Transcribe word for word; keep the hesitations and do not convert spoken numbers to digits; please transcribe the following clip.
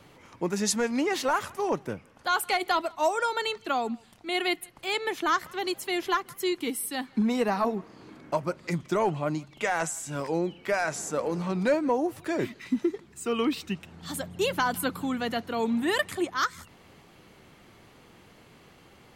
Und es ist mir nie schlecht geworden. Das geht aber auch nur im Traum. Mir wird immer schlecht, wenn ich zu viel Schleckzeug esse. Mir auch. Aber im Traum habe ich gegessen und gegessen und habe nicht mehr aufgehört. So lustig. Also, ich fände es so cool, wenn der Traum wirklich echt